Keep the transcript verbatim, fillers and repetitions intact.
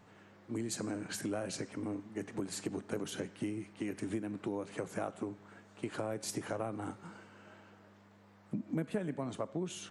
Μίλησαμε στη Λάρισα και με, για την πολιτιστική πρωτεύουσα εκεί και για τη δύναμη του αρχαίου θεάτρου και είχα έτσι τη χαρά να... Με πιάνει λοιπόν ένας παππούς